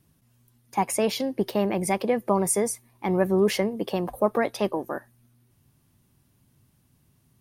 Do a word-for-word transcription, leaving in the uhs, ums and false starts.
Taxation became executive bonuses and revolution became corporate takeover.